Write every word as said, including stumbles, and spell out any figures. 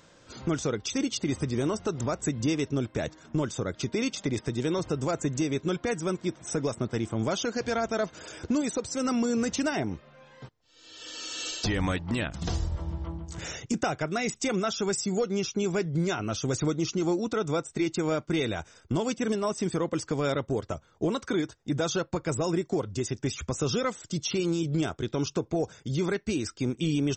ноль сорок четыре четыреста девяносто двадцать девять ноль пять. ноль сорок четыре четыреста девяносто двадцать девять ноль пять. Звонки согласно тарифам ваших операторов. Ну и, собственно, мы начинаем. Тема дня. Итак, одна из тем нашего сегодняшнего дня, нашего сегодняшнего утра, двадцать третьего апреля. Новый терминал Симферопольского аэропорта. Он открыт и даже показал рекорд — десять тысяч пассажиров в течение дня, при том, что по европейским и международным